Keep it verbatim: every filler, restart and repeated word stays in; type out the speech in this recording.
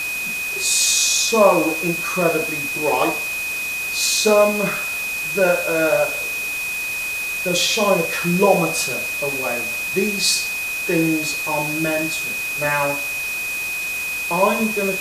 so incredibly bright. Some that uh, they'll shine a kilometre away. These things are mental. Now, I'm going to